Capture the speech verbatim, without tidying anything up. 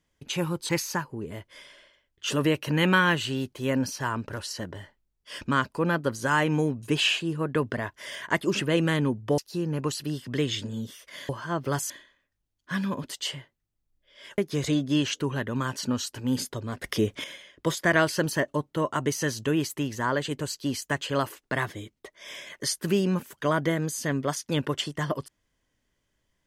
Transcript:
čeho přesahuje. Člověk nemá žít jen sám pro sebe. Má konat v zájmu vyššího dobra, ať už ve jménu Boha nebo svých bližních. Boha vlast... Ano, otče. Teď řídíš tuhle domácnost místo matky. Postaral jsem se o to, aby ses do jistých záležitostí stačila vpravit. S tvým vkladem jsem vlastně počítal od...